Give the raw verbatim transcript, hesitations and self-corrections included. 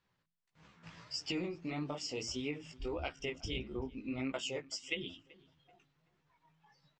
Student members receive two activity group memberships free.